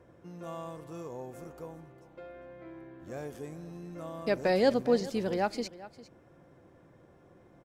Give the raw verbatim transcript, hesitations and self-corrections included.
Naar de overkant. Jij ging naar. Ik heb uh, heel veel positieve reacties.